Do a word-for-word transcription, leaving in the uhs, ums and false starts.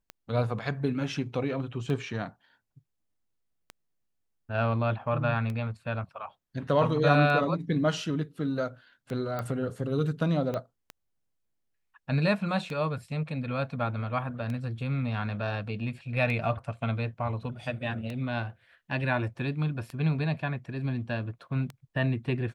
بجد، فبحب المشي بطريقه ما تتوصفش يعني. لا والله الحوار ده يعني جامد فعلا صراحة. انت برضو طب ايه عملت آه، ليك بص، في المشي وليك في ال في ال في, ال في الرياضات التانية ولا لا؟ انا ليا في المشي اه، بس يمكن دلوقتي بعد ما الواحد بقى نزل جيم يعني بقى بيليه في الجري اكتر، فانا بقيت على طول بحب يعني يا اما اجري على التريدميل. بس بيني وبينك يعني التريدميل انت بتكون تاني تجري